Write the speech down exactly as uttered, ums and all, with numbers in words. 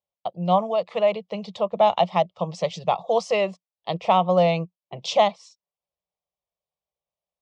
non-work related thing to talk about. I've had conversations about horses and traveling and chess.